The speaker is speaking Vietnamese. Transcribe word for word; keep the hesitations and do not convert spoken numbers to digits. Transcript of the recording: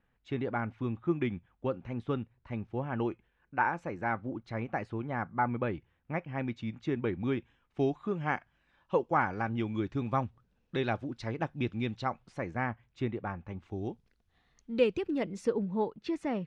Trên địa bàn phường Khương Đình, quận Thanh Xuân, thành phố Hà Nội đã xảy ra vụ cháy tại số nhà ba mươi bảy, ngách hai mươi chín trên bảy mươi, phố Khương Hạ. Hậu quả làm nhiều người thương vong. Đây là vụ cháy đặc biệt nghiêm trọng xảy ra trên địa bàn thành phố. Để tiếp nhận sự ủng hộ, chia sẻ